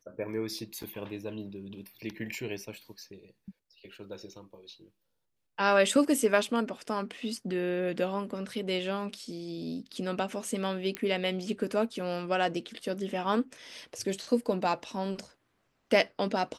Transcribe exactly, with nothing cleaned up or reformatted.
ça permet aussi de se faire des amis de, de toutes les cultures et ça, je trouve que c'est c'est quelque chose d'assez sympa aussi. Ah ouais, je trouve que c'est vachement important en plus de, de rencontrer des gens qui, qui n'ont pas forcément vécu la même vie que toi, qui ont voilà, des cultures différentes. Parce que je trouve qu'on peut apprendre, tel- on peut apprendre